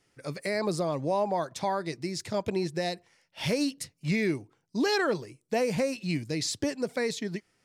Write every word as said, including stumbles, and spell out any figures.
of Amazon, Walmart, Target, these companies that hate you. Literally, they hate you. They spit in the face of